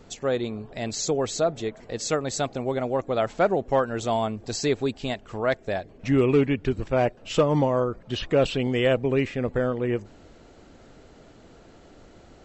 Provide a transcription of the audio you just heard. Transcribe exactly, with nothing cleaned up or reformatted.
frustrating and sore subject. It's certainly something we're going to work with our federal partners on to see if we can't correct that. You alluded to the fact some are discussing the abolition, apparently, of